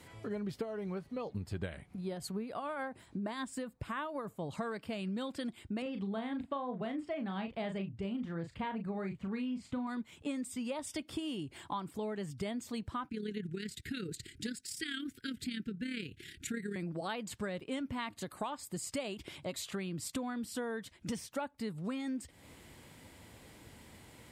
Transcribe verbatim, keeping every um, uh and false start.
We're going to be starting with Milton today. Yes, we are. Massive, powerful Hurricane Milton made landfall Wednesday night as a dangerous Category three storm in Siesta Key on Florida's densely populated west coast, just south of Tampa Bay, triggering widespread impacts across the state, extreme storm surge, destructive winds,